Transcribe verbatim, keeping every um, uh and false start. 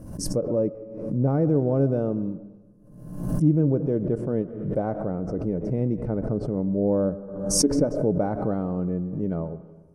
but like neither one of them, even with their different backgrounds, like, you know, Tandy kind of comes from a more successful background and, you know,